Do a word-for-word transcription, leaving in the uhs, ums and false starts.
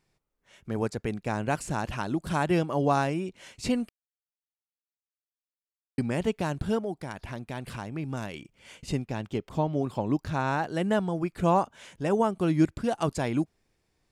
ไม่ว่าจะเป็นการรักษาฐานลูกค้าเดิมเอาไว้เช่นหรือแม้แต่การเพิ่มโอกาสทางการขายใหม่ๆเช่นการเก็บข้อมูลของลูกค้าและนำมาวิเคราะห์และวางกลยุทธ์เพื่อเอาใจลูก